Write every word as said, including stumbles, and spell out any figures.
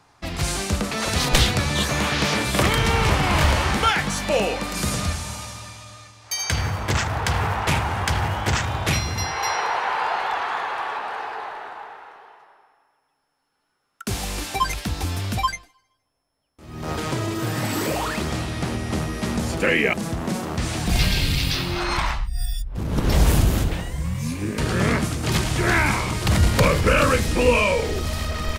Max Force! Stay up. Barbaric blow.